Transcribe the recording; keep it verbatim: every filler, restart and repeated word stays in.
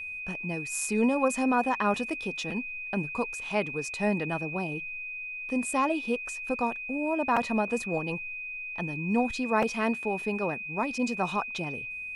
But no sooner was her mother out of the kitchen, and the cook's head was turned another way, than Sally Hicks forgot all about her mother's warning, and the naughty right-hand forefinger went right into the hot jelly.